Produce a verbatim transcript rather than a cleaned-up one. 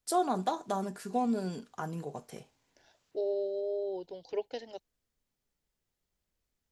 발전한다? 나는 그거는 아닌 것 같아. 오, 넌 그렇게 생각,